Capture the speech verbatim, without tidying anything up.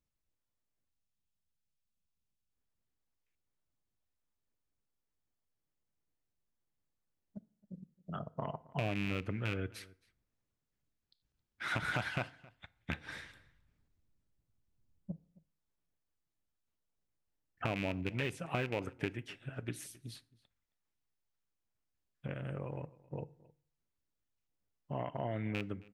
A- Anladım, evet. Tamamdır. Neyse, Ayvalık dedik. Ya biz e, o, o- a- anladım.